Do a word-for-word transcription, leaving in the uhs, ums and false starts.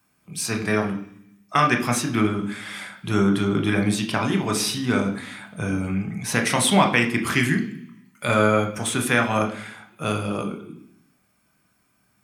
C'est d'ailleurs un des principes de, de, de, de la musique art libre. Si euh, euh, cette chanson n'a pas été prévue euh, pour se faire euh,